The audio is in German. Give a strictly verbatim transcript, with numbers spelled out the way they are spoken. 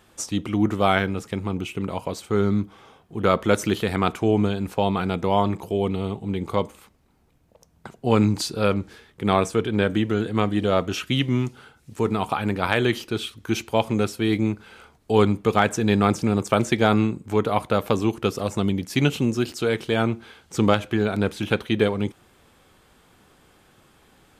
die Blutweihen, das kennt man bestimmt auch aus Filmen, oder plötzliche Hämatome in Form einer Dornenkrone um den Kopf. Und ähm, genau, das wird in der Bibel immer wieder beschrieben, wurden auch einige Heiligte gesprochen deswegen. Und bereits in den neunzehnhundertzwanzigern wurde auch da versucht, das aus einer medizinischen Sicht zu erklären, zum Beispiel an der Psychiatrie der Uni